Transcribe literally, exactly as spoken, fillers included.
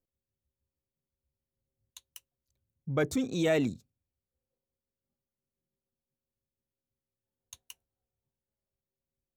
Batun iyali.